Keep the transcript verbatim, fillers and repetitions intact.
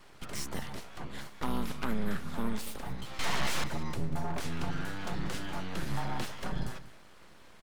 Av Anna Hansson.